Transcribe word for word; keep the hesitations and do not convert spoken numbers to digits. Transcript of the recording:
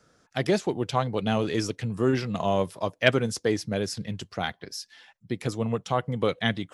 I guess what we're talking about now is the conversion of, of evidence-based medicine into practice. Because when we're talking about anti